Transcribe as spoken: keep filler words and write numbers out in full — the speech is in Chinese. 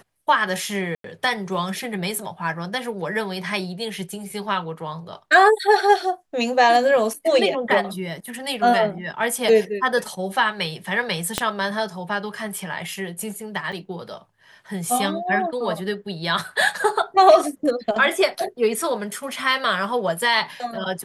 化的是淡妆，甚至没怎么化妆，但是我认为她一定是精心化过妆的。啊，哈哈哈，明白了，那种素颜就是那种感妆。觉，就是那种感嗯，觉，而且对对对。她的头发每，反正每一次上班，她的头发都看起来是精心打理过的，很香，反正跟我绝哦，对不一样。笑死了。而且有一次我们出差嘛，然后我在呃